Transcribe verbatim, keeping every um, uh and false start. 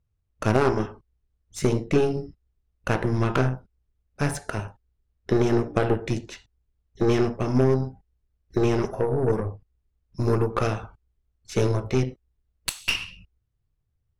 karama, cengting, kato maka, paska, nino pa lutic, nino pa mon, nino owuro, muluka, ceng otit.